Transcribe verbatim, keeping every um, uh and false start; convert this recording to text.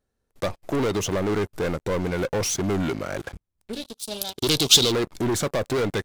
kuljetusalan yrittäjänä toimineelle Ossi Myllymäelle. Yrityksellä, Yrityksellä oli yli sata työntekijää